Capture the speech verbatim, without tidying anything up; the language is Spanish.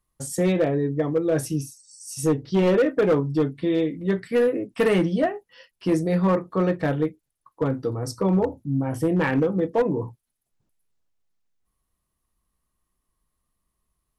cera, digámoslo así, si se quiere, pero yo que yo que, creería que es mejor colocarle cuanto más como, más enano me pongo.